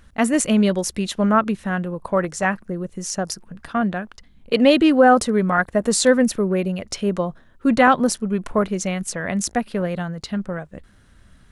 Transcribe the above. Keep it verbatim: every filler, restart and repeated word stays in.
As this amiable speech will not be found to accord exactly with his subsequent conduct, it may be well to remark that the servants were waiting at table, who doubtless would report his answer and speculate on the temper of it.